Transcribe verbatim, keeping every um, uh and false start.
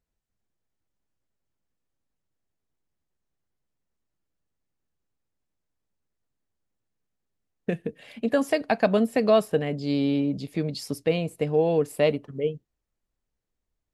Então, você, acabando, você gosta, né, de, de filme de suspense, terror, série também?